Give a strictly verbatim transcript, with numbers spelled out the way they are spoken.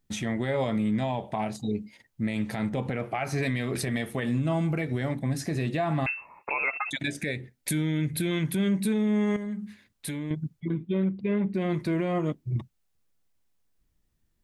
Huevón, y no, parce, me encantó, pero parce, se me, se me fue el nombre, huevón, ¿cómo es que se llama? Es que tun, tun, tun, tun, tun, tun, tun, tun, tun, tururú.